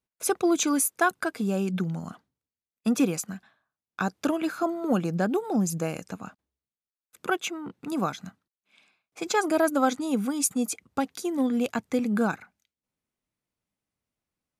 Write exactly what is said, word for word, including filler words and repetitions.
Все получилось так, как я и думала. Интересно, а троллиха Молли додумалась до этого? Впрочем, неважно. Сейчас гораздо важнее выяснить, покинул ли отель Гар.